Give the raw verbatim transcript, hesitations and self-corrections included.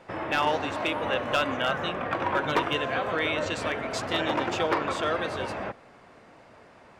Now all these people that have done nothing are going to get it for free. It's just like extending the children's services.